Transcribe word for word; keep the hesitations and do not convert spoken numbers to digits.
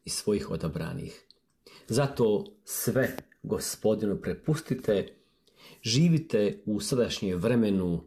i svojih odabranih. Zato sve Gospodinu prepustite, živite u sadašnjem vremenu